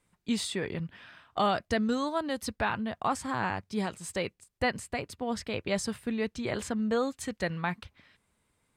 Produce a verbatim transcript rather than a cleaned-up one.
i Syrien. Og da mødrene til børnene også har, de har altså stat, dansk statsborgerskab, ja, så følger de altså med til Danmark.